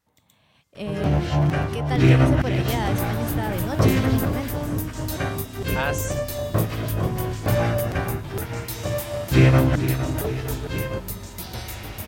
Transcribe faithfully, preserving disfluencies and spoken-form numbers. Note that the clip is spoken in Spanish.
Eh, ¿Qué tal te parece por allá? España está de noche en estos momentos. As...